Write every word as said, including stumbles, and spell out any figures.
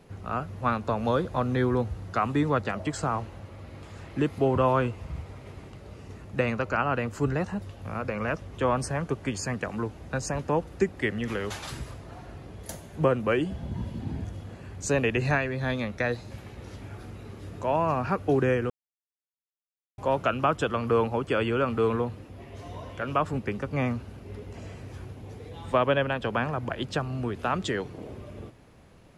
Đó, hoàn toàn mới, on new luôn. Cảm biến va chạm trước sau, lipo đôi, đèn tất cả là đèn full led hết. Đó, đèn led cho ánh sáng cực kỳ sang trọng luôn, ánh sáng tốt, tiết kiệm nhiên liệu, bền bỉ. Xe này đi hai mươi hai nghìn cây, có hát u đê luôn, có cảnh báo trệt làn đường, hỗ trợ giữa làn đường luôn, cảnh báo phương tiện cắt ngang. Và bên em đang chào bán là bảy trăm mười tám triệu.